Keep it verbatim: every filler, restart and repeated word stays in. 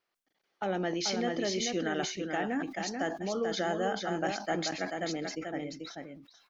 A la medicina tradicional africana ha estat molt usada en bastants tractaments diferents.